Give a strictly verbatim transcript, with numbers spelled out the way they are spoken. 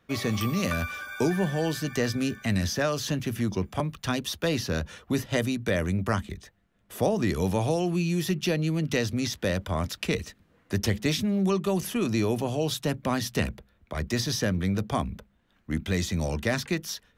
This engineer overhauls the DESME N S L centrifugal pump type spacer with heavy bearing bracket. For the overhaul, we use a genuine DESME spare parts kit. The technician will go through the overhaul step by step by disassembling the pump, replacing all gaskets,